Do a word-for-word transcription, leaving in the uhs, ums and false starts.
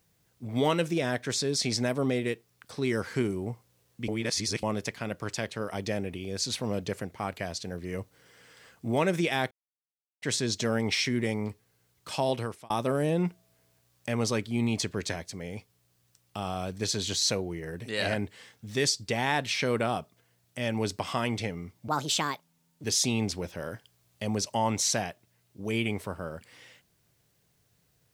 one of the actresses, he's never made it clear who, because he wanted to kind of protect her identity. This is from a different podcast interview. One of the actresses during shooting called her father in and was like, you need to protect me. Uh, this is just so weird. Yeah. And this dad showed up and was behind him while he shot the scenes with her and was on set waiting for her.